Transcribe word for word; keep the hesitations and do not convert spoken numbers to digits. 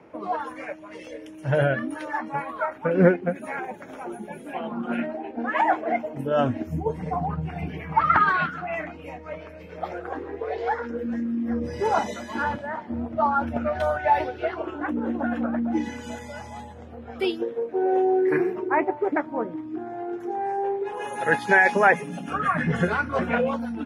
Да. Ты. А это кто такой? Ручная классика.